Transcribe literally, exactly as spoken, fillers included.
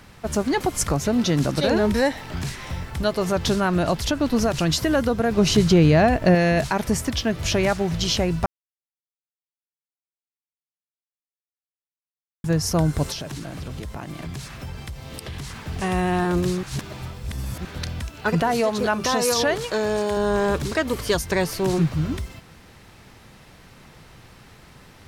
Pracownia pod skosem, dzień dobry. Dzień dobry. No to zaczynamy. Od czego tu zacząć? Tyle dobrego się dzieje. E, artystycznych przejawów dzisiaj są potrzebne, drogie panie. Um, dają nam dają, przestrzeń? E, redukcja stresu. Mhm.